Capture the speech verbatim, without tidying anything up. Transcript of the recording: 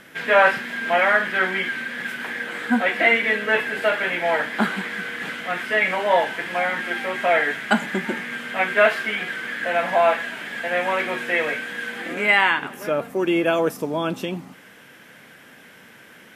Just, my arms are weak. I can't even lift this up anymore. I'm saying hello because my arms are so tired. I'm dusty and I'm hot and I want to go sailing. Yeah. It's uh, forty-eight hours to launching.